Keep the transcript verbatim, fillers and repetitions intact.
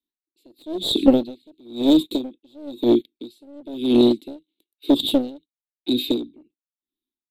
Cette source fut le décrit par ailleurs comme généreux et sans libéralité, fortuné et faible.